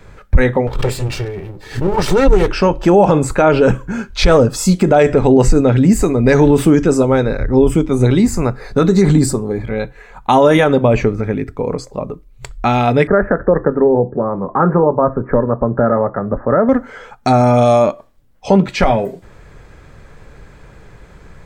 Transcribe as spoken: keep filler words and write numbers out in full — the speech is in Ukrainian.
при якому хтось інший... Ну, можливо, якщо Кіоган скаже, челе, всі кидайте голоси на Глісона, не голосуйте за мене, голосуйте за Глісона, ну тоді Глісон виграє. Але я не бачу взагалі такого розкладу. А, найкраща акторка другого плану. Анджела Басет, Чорна Пантера, Ваканда Форевер. А, Хонг Чау.